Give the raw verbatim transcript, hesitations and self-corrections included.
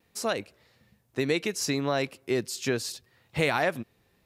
It's like they make it seem like it's just, hey, I have